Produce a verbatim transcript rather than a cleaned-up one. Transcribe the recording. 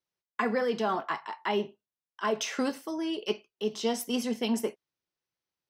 I really don't. I, I, I truthfully, it, it just, these are things that